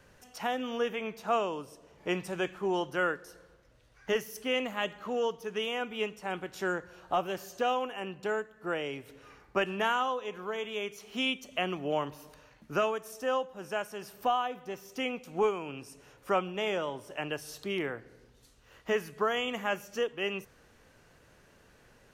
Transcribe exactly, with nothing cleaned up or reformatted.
ten living toes into the cool dirt. His skin had cooled to the ambient temperature of the stone and dirt grave, but now it radiates heat and warmth, though it still possesses five distinct wounds from nails and a spear. His brain has been